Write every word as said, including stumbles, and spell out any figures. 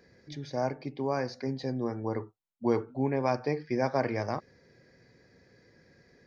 Zerbitzu zaharkitua eskaintzen duen webgune batek fidagarria da?